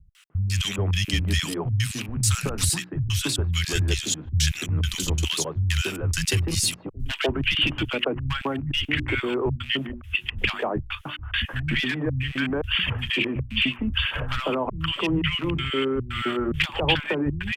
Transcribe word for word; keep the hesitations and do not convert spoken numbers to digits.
Et donc, l'ambiguïté, il vous dit ça, c'est tout ça, c'est la visualisation de ce que sera de la septième édition. On bénéficie tout un tas de points uniques au sein du caractère. Puis, lui-même, c'est ici. Alors, quand il joue de quarante années,